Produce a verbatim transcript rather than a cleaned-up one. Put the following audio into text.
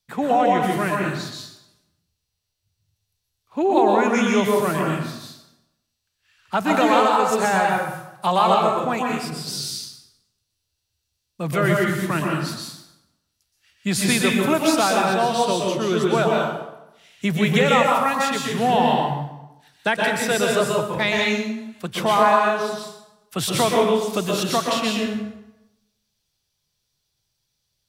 Who are your friends? Who are really your friends? I think a lot of us have a lot of acquaintances, but very few friends. You see, the flip side is also true as well. If we get our friendships wrong, that can set us up for pain, for trials, for struggles, for destruction.